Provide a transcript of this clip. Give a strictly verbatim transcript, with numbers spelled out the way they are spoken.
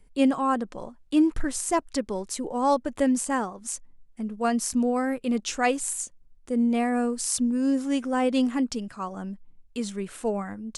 inaudible, imperceptible to all but themselves, and once more, in a trice, the narrow, smoothly gliding hunting column is reformed.